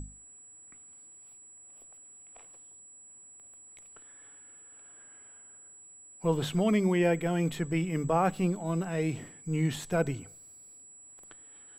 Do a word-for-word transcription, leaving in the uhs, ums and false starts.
Well, this morning we are going to be embarking on a new study.